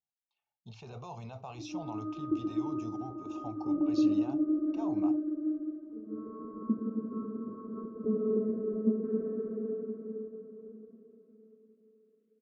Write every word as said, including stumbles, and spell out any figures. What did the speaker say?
Il fait d'abord une apparition dans le clip vidéo du groupe franco-brésilien Kaoma.